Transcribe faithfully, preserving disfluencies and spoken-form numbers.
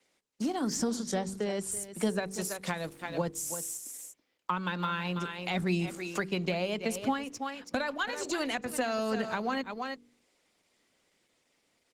You know, social justice, because that's just kind of what's on my mind every freaking day at this point. But I wanted to do an episode. I wanted, I wanted.